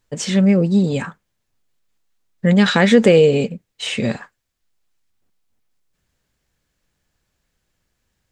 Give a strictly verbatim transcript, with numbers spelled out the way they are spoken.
其实没有意义啊，人家还是得学。